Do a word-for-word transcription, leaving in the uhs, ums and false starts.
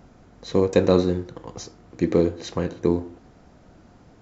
so ten thousand people smile too